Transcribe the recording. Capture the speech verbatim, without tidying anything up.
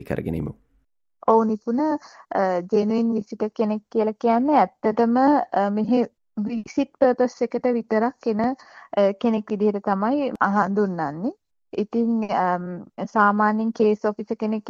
කරගෙනීම. ඔව් නිපුණ ජෙනුයින් විසිටර් කෙනෙක් කියලා කියන්නේ ඇත්තටම මෙහි විසිට් පර්පස් එකට විතරක් එන කෙනෙක් විදිහට තමයි හඳුන්වන්නේ. ඉතින් සාමාන්‍යයෙන් කේස් ඔෆිසර් කෙනෙක්